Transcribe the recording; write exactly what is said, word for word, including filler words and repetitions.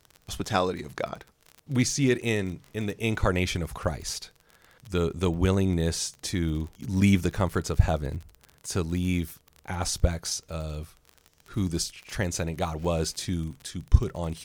hospitality of God. We see it in, in the incarnation of Christ, the, the willingness to leave the comforts of heaven, to leave aspects of who this transcendent God was to to put on